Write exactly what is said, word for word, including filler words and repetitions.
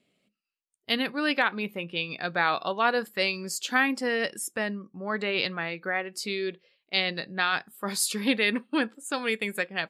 And it really got me thinking about a lot of things, trying to spend more day in my gratitude and not frustrated with so many things that can happen.